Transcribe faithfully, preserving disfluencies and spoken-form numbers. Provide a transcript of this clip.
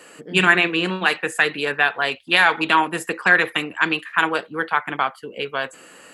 Mm-hmm. You know what I mean? Like this idea that like, yeah, we don't, this declarative thing. I mean, kind of what you were talking about too, Ava. It's